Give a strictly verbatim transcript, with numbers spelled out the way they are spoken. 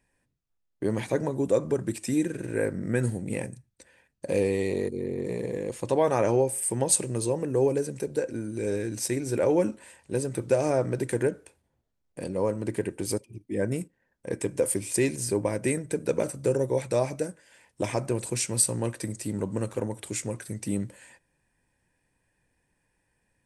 بيبقى محتاج مجهود اكبر بكتير منهم يعني. آه، فطبعا على هو في مصر النظام اللي هو لازم تبدا ال- السيلز الاول، لازم تبداها ميديكال ريب، اللي هو الميديكال ريبريزنتيف يعني. آه، تبدا في السيلز وبعدين تبدا بقى تتدرج واحده واحده لحد ما تخش مثلا ماركتنج تيم، ربنا كرمك تخش ماركتنج تيم.